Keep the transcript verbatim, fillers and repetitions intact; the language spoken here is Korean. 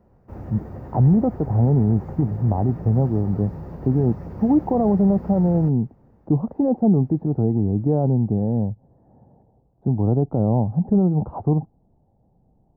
안 믿었죠, 당연히. 그게 무슨 말이 되냐고요. 근데 되게 속을 거라고 생각하는 그 확신에 찬 눈빛으로 저에게 얘기하는 게 좀 뭐라 해야 될까요? 한편으로 좀 가소롭